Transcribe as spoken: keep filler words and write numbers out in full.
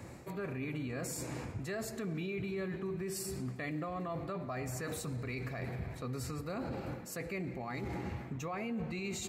the radius just medial to this tendon of the biceps brachii. So this is the second point. Join these